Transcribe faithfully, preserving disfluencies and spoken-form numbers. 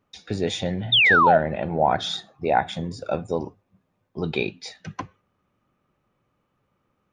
position to learn and watch the actions of the legate.